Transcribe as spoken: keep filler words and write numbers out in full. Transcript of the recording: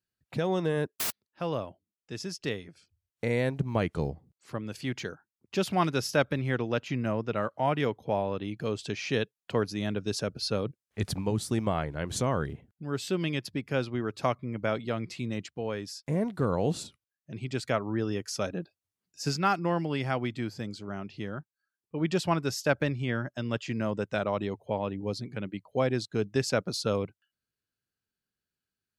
Killing it. Hello, this is Dave. And Michael. From the future. Just wanted to step in here to let you know that our audio quality goes to shit towards the end of this episode. It's mostly mine. I'm sorry. We're assuming it's because we were talking about young teenage boys. And girls. And he just got really excited. This is not normally how we do things around here, but we just wanted to step in here and let you know that that audio quality wasn't going to be quite as good this episode.